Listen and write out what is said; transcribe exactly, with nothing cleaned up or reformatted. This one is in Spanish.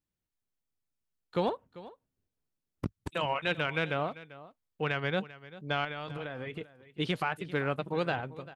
¿Cómo? ¿Cómo? No, no, no, no, no. Una menos. No, no, Honduras. Dije, dije fácil, pero no tampoco tanto.